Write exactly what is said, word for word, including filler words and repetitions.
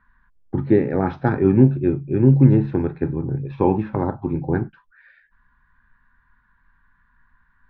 Porque lá está, eu, nunca, eu, eu não conheço a Mercadona, eu só ouvi falar por enquanto.